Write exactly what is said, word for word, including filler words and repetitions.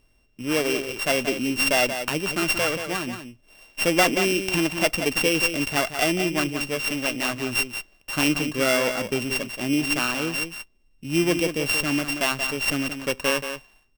really excited that you said, I just want to start with one. So let me kind of cut to the chase and tell anyone who's listening right now who's trying to grow a business of any size, you will get there so much faster, so much quicker